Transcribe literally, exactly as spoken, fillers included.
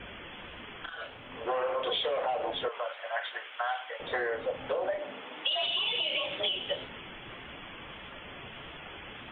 To show how the surplus can actually map the interiors of the building.